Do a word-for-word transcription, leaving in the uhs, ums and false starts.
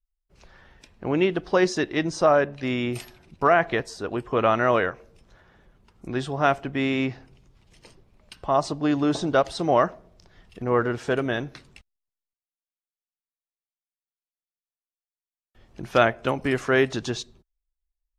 And we need to place it inside the brackets that we put on earlier. And these will have to be possibly loosened up some more in order to fit them in. In fact, don't be afraid to just